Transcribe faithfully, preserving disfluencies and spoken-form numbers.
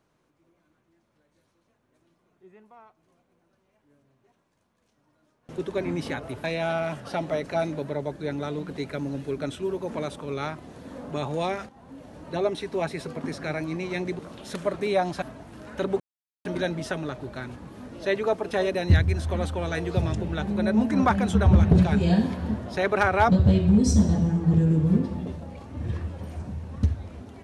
Izin Pak. Itu kan inisiatif. Saya sampaikan beberapa waktu yang lalu ketika mengumpulkan seluruh kepala sekolah bahwa dalam situasi seperti sekarang ini yang di, seperti yang terbukti sembilan bisa melakukan. Saya juga percaya dan yakin sekolah-sekolah lain juga mampu melakukan dan mungkin bahkan sudah melakukan. Saya berharap Bapak Ibu, saudara guru